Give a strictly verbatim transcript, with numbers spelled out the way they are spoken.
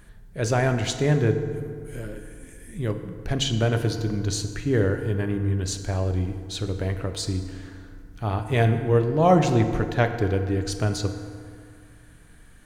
As I understand it, uh, you know, pension benefits didn't disappear in any municipality sort of bankruptcy, uh, and were largely protected at the expense of